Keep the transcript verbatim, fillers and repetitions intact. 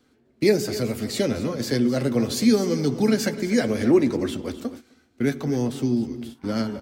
piensa, se reflexiona, ¿no? Es el lugar reconocido donde ocurre esa actividad, no es el único, por supuesto, pero es como su, la,